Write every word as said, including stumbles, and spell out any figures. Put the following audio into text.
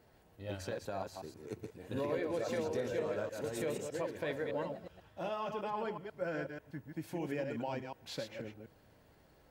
Yeah. Except us. Roy, what's your, what's your, what's your top favourite one? Uh, I don't know. I went uh, before the end of my section.